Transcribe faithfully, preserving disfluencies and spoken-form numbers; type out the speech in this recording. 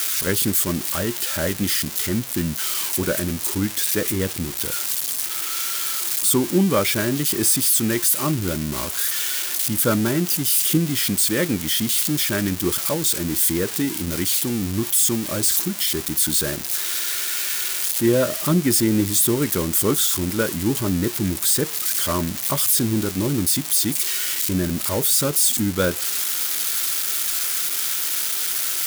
sprechen von altheidnischen Tempeln oder einem Kult der Erdmutter. So unwahrscheinlich es sich zunächst anhören mag, die vermeintlich kindischen Zwergengeschichten scheinen durchaus eine Fährte in Richtung Nutzung als Kultstätte zu sein. Der angesehene Historiker und Volkskundler Johann Nepomuk Sepp kam achtzehnhundertneunundsiebzig in einem Aufsatz über